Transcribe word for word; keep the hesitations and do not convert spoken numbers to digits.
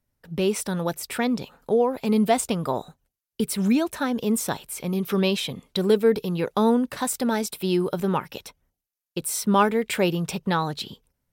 based on what's trending or an investing goal. It's real-time insights and information delivered in your own customized view of the market. It's smarter trading technology,